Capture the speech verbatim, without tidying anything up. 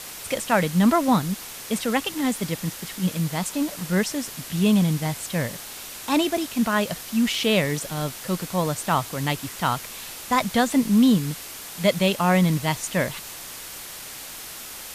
Let's get started. Number one is to recognize the difference between investing versus being an investor. Anybody can buy a few shares of Coca-Cola stock or Nike stock. That doesn't mean that they are an investor.